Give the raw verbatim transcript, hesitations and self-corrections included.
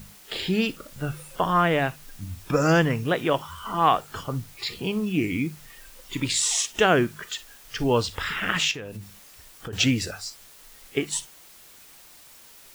Keep the fire burning. Let your heart continue to be stoked towards passion for Jesus. It's